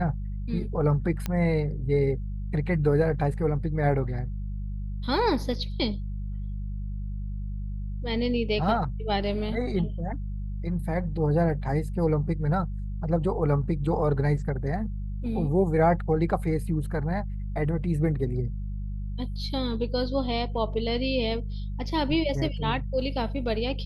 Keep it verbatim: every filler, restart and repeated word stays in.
ना कि हम्म। ओलंपिक्स में ये क्रिकेट दो हज़ार अट्ठाईस के ओलंपिक में ऐड हो गया है। हाँ, सच में। मैंने नहीं देखा हाँ, इसके बारे में। नहीं इनफैक्ट इनफैक्ट दो हज़ार अट्ठाईस के ओलंपिक में ना, मतलब जो ओलंपिक जो ऑर्गेनाइज करते हैं हम्म। वो विराट कोहली का फेस यूज कर रहे हैं एडवर्टीजमेंट के लिए। अच्छा, बिकॉज वो है, पॉपुलर ही है। अच्छा, अभी वैसे एग्जैक्टली। विराट कोहली काफी बढ़िया